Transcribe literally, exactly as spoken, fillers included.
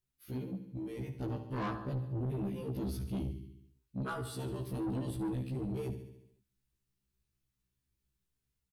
پھر میری توقعات پر پوری نہیں اتر سکی. میں اس سے لطف اندوز ہونے کی امید